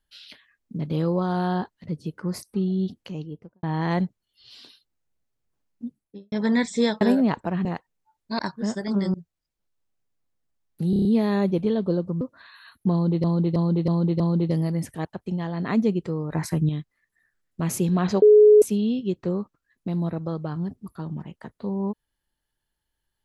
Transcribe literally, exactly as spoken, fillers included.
Ada Dewa, ada Jikusti, kayak gitu kan. Iya bener sih aku. Sering nggak pernah nggak? Oh, aku sering Uh-uh. dengar. Iya, jadi lagu-lagu tuh mau di mau di mau di mau di mau didengerin sekarang ketinggalan aja gitu rasanya. Masih masuk sih gitu. Memorable banget kalau mereka tuh.